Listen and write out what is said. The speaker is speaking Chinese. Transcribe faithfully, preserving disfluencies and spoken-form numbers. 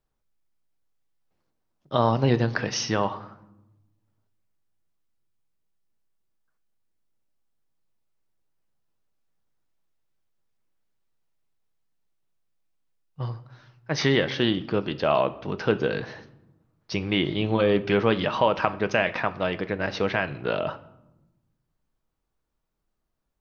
哦，那有点可惜哦。嗯，那其实也是一个比较独特的经历，因为比如说以后他们就再也看不到一个正在修缮的。